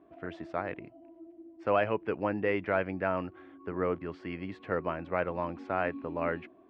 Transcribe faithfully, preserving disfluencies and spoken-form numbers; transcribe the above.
for society. So I hope that one day driving down the road, you'll see these turbines right alongside the large